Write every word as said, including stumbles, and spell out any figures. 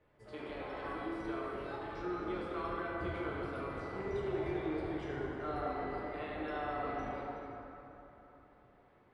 Ticket. Drew, he has an autographed picture of himself. He looks really good in this picture. Um, and, um,